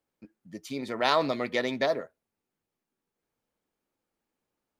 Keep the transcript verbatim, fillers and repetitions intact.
the teams around them are getting better.